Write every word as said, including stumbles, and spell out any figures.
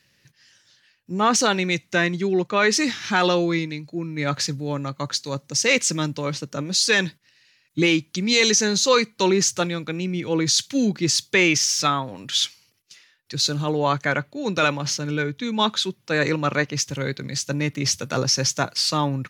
NASA nimittäin julkaisi Halloweenin kunniaksi vuonna kaksituhattaseitsemäntoista tämmöisen leikkimielisen soittolistan, jonka nimi oli Spooky Space Sounds. Jos sen haluaa käydä kuuntelemassa, niin löytyy maksutta ja ilman rekisteröitymistä netistä tällaisesta sound